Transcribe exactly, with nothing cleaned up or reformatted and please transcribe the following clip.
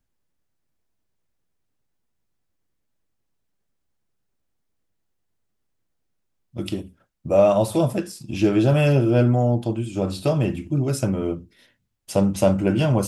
Ok. Bah, en soi, en fait, j'avais jamais réellement entendu ce genre d'histoire, mais du coup, ouais, ça me, ça me, ça me plaît bien. Moi,